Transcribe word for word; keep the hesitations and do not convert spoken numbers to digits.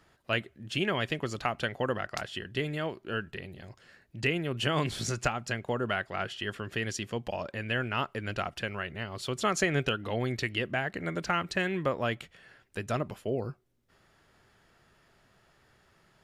Like Geno, I think was a top ten quarterback last year. Daniel or Daniel, Daniel Jones was a top ten quarterback last year from fantasy football, and they're not in the top ten right now. So it's not saying that they're going to get back into the top ten, but like they've done it before.